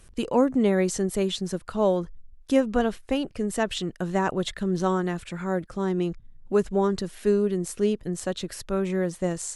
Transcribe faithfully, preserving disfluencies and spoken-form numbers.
The ordinary sensations of cold give but a faint conception of that which comes on after hard climbing, with want of food and sleep and such exposure as this.